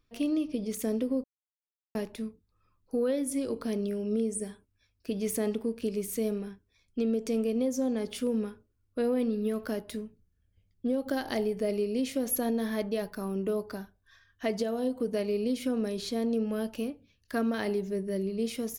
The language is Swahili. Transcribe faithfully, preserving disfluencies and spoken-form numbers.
lakini kijisanduku tu, huwezi ukaniumiza. Kijisanduku kilisema, nimetengenezwa na chuma, wewe ni nyoka tu. Nyoka alidhalilishwa sana hadi akaondoka. Hajawahi kudhalilishwa maishani mwake kama alivyodhalilishwa